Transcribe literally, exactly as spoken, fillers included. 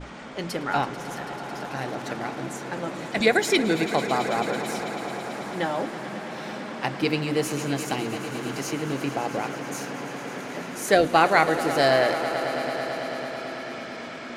And Tim Robbins oh, is in it. I love Tim Robbins. I love him. Have you ever seen a movie called Bob Roberts? No. I'm giving you this as an assignment. You need to see the movie Bob Roberts. So Bob Roberts is a